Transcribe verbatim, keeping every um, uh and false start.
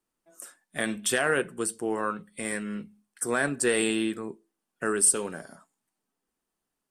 And Jarrett was born in Glendale, Arizona.